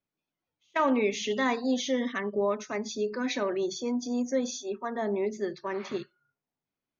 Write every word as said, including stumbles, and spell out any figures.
少女时代亦是韩国传奇歌手李仙姬最喜欢的女子团体。